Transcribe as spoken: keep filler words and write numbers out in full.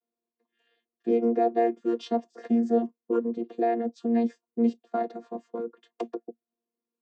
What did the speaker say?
Wegen der Weltwirtschaftskrise wurden die Pläne zunächst nicht weiterverfolgt.